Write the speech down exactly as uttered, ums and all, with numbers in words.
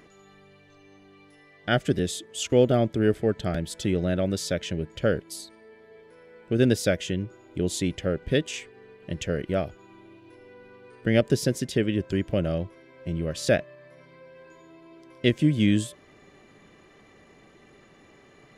After this, scroll down three or four times till you land on the section with turrets. Within the section, you'll see turret pitch and turret yaw. Bring up the sensitivity to three point oh and you are set. If you use